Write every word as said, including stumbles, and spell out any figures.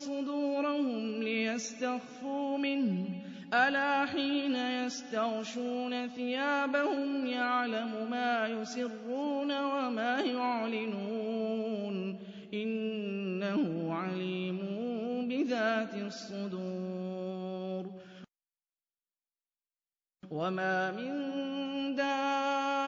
صُدُورَهُمْ لِيَسْتَخْفُوا مِنْهُ ۚ أَلَا حِينَ يَسْتَغْشُونَ ثِيَابَهُمْ يَعْلَمُ مَا يُسِرُّونَ وَمَا يُعْلِنُونَ ۚ إِنَّهُ عَلِيمٌ بِذَاتِ الصُّدُورِ. وَمَا مِن دَابَّةٍ